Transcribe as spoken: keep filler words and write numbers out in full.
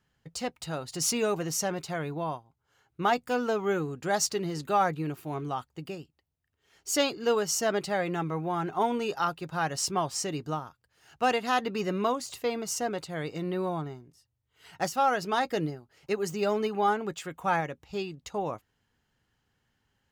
tiptoes to see over the cemetery wall. Micah LaRue, dressed in his guard uniform, locked the gate. Saint Louis Cemetery Number One only occupied a small city block, but it had to be the most famous cemetery in New Orleans. As far as Micah knew, it was the only one which required a paid tour.